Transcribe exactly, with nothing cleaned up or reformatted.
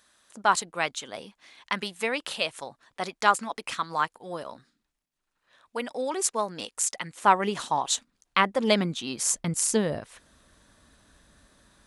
the butter gradually and be very careful that it does not become like oil. When all is well mixed and thoroughly hot, add the lemon juice and serve.